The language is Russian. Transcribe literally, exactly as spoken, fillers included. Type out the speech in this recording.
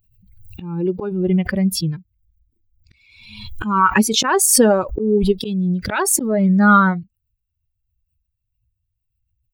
«Любовь во время карантина». А сейчас у Евгении Некрасовой на